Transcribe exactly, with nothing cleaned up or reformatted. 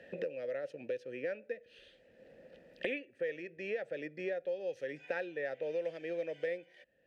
Un abrazo, un beso gigante. Y feliz día, feliz día a todos, feliz tarde a todos los amigos que nos ven